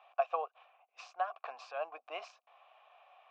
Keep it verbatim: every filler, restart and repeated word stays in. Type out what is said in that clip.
I thought, is Snap concerned with this?